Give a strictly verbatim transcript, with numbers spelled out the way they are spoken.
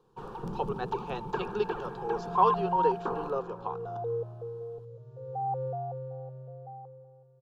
problematic hand, tingling in your toes. How do you know that you truly love your partner?